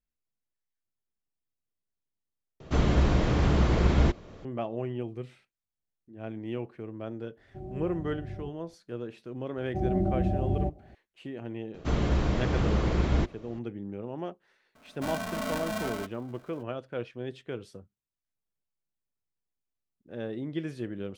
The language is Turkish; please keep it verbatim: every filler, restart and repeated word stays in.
Ben on yıldır yani niye okuyorum ben de umarım böyle bir şey olmaz ya da işte umarım emeklerimin karşılığını alırım ki hani ne kadar alırım ülkede onu da bilmiyorum ama işte master falan kovalayacağım bakalım hayat karşıma ne çıkarırsa. Ee, İngilizce biliyorum